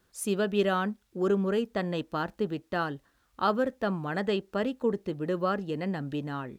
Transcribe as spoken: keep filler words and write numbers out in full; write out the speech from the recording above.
சிவபிரான் ஒருமுறை தன்னைப் பார்த்து விட்டால் அவர் தம் மனதைப் பறிகொடுத்து விடுவார் என நம்பினாள்.